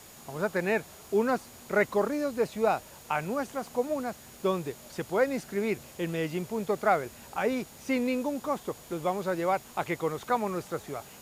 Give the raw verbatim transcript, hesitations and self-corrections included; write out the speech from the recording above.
Vamos a tener unos recorridos de ciudad a nuestras comunas donde se pueden inscribir en Medellín punto travel. Ahí, sin ningún costo, los vamos a llevar a que conozcamos nuestra ciudad.